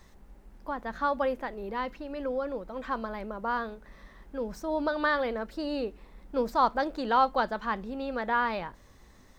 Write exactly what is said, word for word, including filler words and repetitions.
กว่าจะเข้าบริษัทนี้ได้พี่ไม่รู้ว่าหนูต้องทำอะไรมาบ้างหนูสู้มากๆเลยนะพี่หนูสอบตั้งกี่รอบกว่าจะผ่านที่นี่มาได้อะ